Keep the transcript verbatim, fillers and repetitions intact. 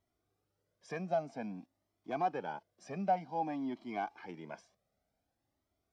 仙山線山寺仙台方面行きが入ります。